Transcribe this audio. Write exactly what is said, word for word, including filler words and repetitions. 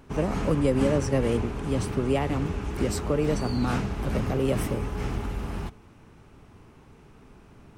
On hi havia desgavell, i estudiàrem, Dioscòrides en mà, el que calia fer.